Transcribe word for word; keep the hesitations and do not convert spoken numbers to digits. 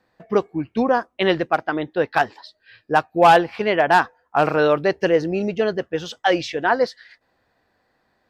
Procultura en el departamento de Caldas, la cual generará alrededor de tres mil millones de pesos adicionales